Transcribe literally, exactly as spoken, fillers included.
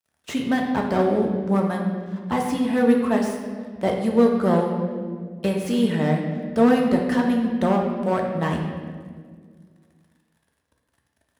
treatment of the old woman, I see her request that you will go and see her during the coming dark fortnight.